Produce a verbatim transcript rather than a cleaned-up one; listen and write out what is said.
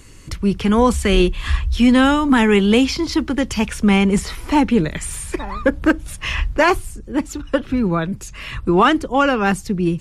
We can all say, you know, my relationship with the tax man is fabulous. that's, that's, that's what we want. We want all of us to be